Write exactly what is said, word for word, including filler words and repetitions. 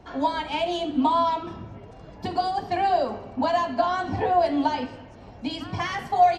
want any mom to go through what I've gone through in life these past four